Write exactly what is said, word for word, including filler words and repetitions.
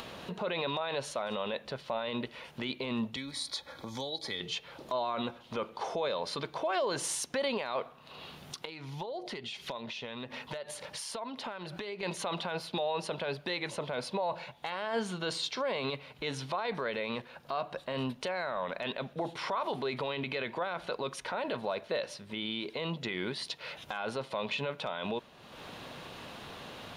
putting a minus sign on it to find the induced voltage on the coil. So the coil is spitting out a voltage function that's sometimes big and sometimes small and sometimes big and sometimes small as the string is vibrating up and down. And we're probably going to get a graph that looks kind of like this, V induced as a function of time. We'll